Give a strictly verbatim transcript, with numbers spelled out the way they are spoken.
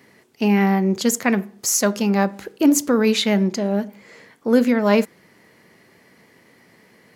and just kind of soaking up inspiration to live your life.